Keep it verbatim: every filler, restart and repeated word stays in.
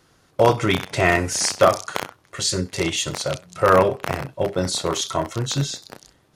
Audrey Tang's stock presentations at Perl and open source conferences